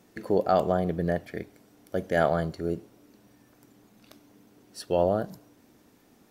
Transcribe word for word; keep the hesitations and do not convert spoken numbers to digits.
cool outline to Benetric. Like the outline to it. Swalot.